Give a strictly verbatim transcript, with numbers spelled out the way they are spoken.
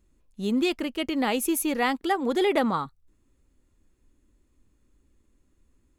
இந்திய கிரிக்கெட்டின் ஐசிசி ரேங்க்ல முதலிடமா?